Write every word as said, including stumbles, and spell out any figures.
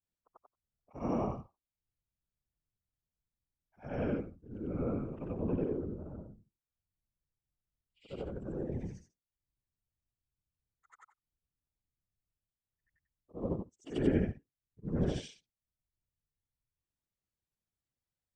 اوكي ماشي.